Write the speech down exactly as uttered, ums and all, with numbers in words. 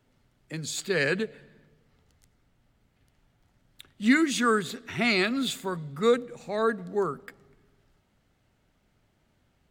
Instead, use your hands for good, hard work.